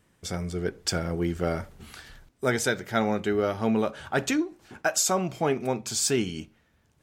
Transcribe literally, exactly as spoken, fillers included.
Sounds of it. Uh, we've, uh, like I said, I kind of want to do uh, Home Alone. I do, at some point, want to see